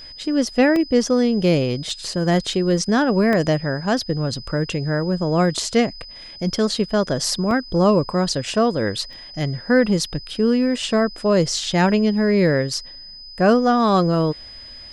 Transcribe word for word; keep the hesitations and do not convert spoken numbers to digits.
She was very busily engaged, so that she was not aware that her husband was approaching her with a large stick, until she felt a smart blow across her shoulders, and heard his peculiar sharp voice shouting in her ears, "Go long, old..."